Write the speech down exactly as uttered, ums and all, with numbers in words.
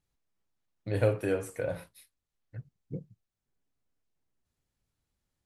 Meu Deus, cara.